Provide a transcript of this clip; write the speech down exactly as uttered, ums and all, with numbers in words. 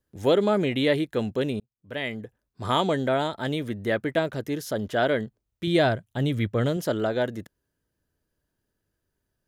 Verma media ही company, brand, म्हामंडळां आनी विद्यापिठां खातीर संचारण, पी.आर. आनी विपणन सल्लागार दिता.